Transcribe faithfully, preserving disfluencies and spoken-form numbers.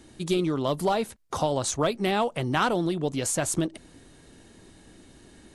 Regain your love life? Call us right now, and not only will the assessment